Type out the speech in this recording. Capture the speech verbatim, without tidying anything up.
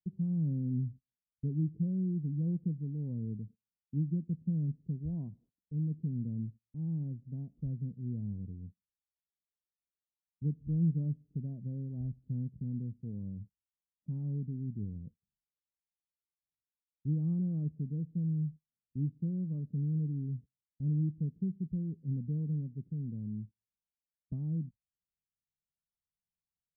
time that we carry the yoke of the Lord, we get the chance to walk in the kingdom as that present reality. Which brings us to that very last chunk, number four. How do we do it? We honor our tradition, we serve our community, and we participate in the building of the kingdom by